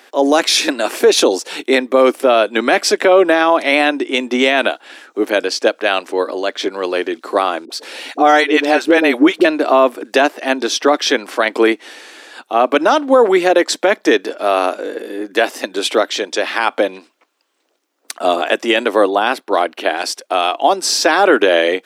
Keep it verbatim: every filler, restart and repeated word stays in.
election officials in both uh, New Mexico now and Indiana who've had to step down for election-related crimes. All right, it has been a weekend of death and destruction, frankly, uh, but not where we had expected uh, death and destruction to happen uh, at the end of our last broadcast. Uh, on Saturday,